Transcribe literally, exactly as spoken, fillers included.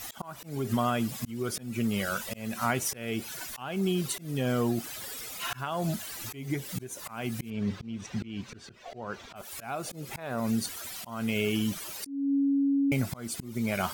talking with my U S engineer and I say, I need to know how big this I-beam needs to be to support a thousand pounds on a hoist moving at a